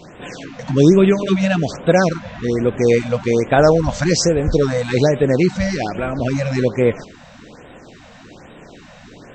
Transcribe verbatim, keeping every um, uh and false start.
Como digo yo, uno viene a mostrar eh, lo que lo que cada uno ofrece dentro de la isla de Tenerife. Hablábamos ayer de lo que